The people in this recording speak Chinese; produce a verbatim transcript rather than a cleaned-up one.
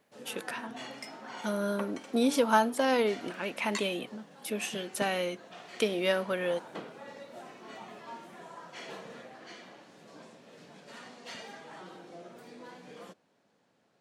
去看。嗯，你喜欢在哪里看电影呢？就是在电影院或者